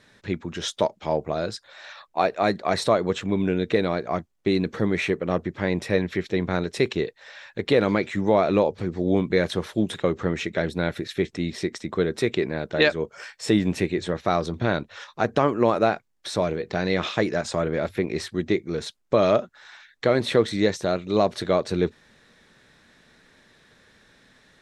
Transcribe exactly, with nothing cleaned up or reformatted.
People just stockpile players. I, I, I started watching Wimbledon again. I, I'd be in the Premiership and I'd be paying ten, fifteen pounds a ticket. Again, I make you right. A lot of people wouldn't be able to afford to go Premiership games now if it's fifty, sixty quid a ticket nowadays, yep. or season tickets are a thousand pounds. I don't like that side of it, Danny. I hate that side of it. I think it's ridiculous. But going to Chelsea yesterday, I'd love to go up to Liverpool.